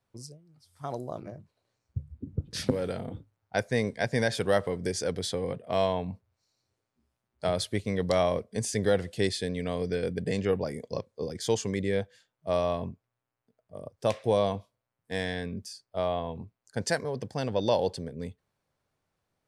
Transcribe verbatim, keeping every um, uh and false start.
SubhanAllah, man. But uh, I think I think that should wrap up this episode. Um, uh, speaking about instant gratification, you know, the the danger of like like social media, um, uh, taqwa, and um, contentment with the plan of Allah ultimately.